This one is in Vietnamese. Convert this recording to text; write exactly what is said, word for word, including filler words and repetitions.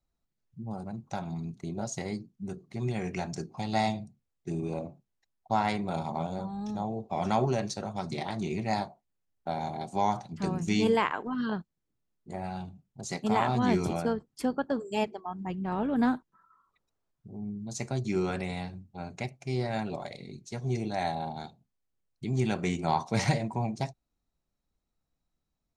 Đúng rồi, bánh tằm thì nó sẽ được giống như là được làm từ khoai lang, từ ờ, khoai mà họ Ồ, nấu họ nấu lên, sau đó họ giã nhuyễn ra và vo thành từng trời, nghe viên. lạ quá ha. Và nó sẽ Nghe lạ có quá à. Chị dừa. chưa chưa có từng nghe tới món bánh đó luôn á. ừm, nó sẽ có dừa nè và các cái ờ, loại giống như là giống như là bì ngọt vậy em cũng không chắc.